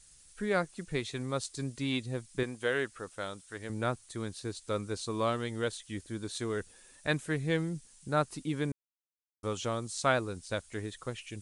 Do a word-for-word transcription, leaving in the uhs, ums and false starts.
Preoccupation must indeed have been very profound for him not to insist on this alarming rescue through the sewer, and for him not to even Valjean's silence after his question.